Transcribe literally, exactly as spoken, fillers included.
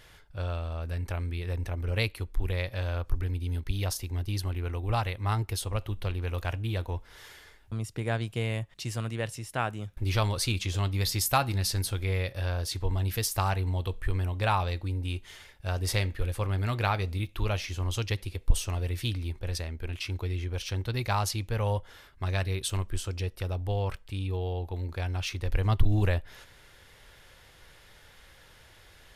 uh, da, entrambi, da entrambe le orecchie, oppure uh, problemi di miopia, astigmatismo a livello oculare, ma anche e soprattutto a livello cardiaco. Mi spiegavi che ci sono diversi stadi? Diciamo sì, ci sono diversi stadi, nel senso che eh, si può manifestare in modo più o meno grave, quindi eh, ad esempio le forme meno gravi addirittura ci sono soggetti che possono avere figli, per esempio nel cinque dieci per cento dei casi, però magari sono più soggetti ad aborti o comunque a nascite premature.